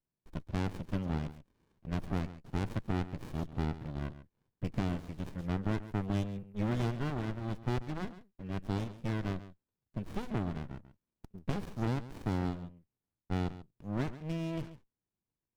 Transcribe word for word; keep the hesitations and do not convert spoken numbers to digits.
a perfect in life, and that's why perfect work is so cool for you. Because you just remember it from when you were younger, whatever was popular, and that's all you care to consume or whatever. Best work from uh, Brittany